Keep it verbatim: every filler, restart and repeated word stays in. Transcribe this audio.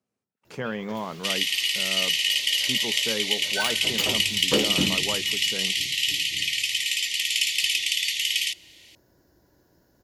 carrying on, right? Uh, people say, well, why can't something be done? My wife was saying,